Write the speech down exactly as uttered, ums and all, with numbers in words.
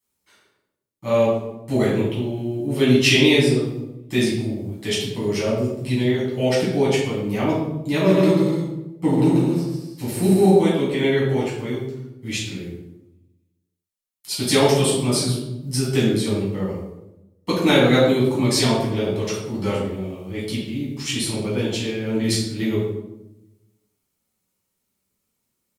а, поредното увеличение за тези клубове. Те ще продължават да генерират още повече пари. Няма, няма да бъдат продукт в футбола, който генерира повече пари от Висшата лига. Специално, що се отнася за телевизионни права. Пък най-вероятно и от комерциалната гледна точка продажби на екипи. Почти съм убеден, че английската лига